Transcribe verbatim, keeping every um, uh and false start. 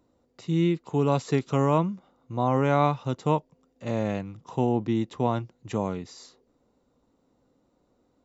T Kulasekaram Maria Hertogh and Koh Bee Tuan Joyce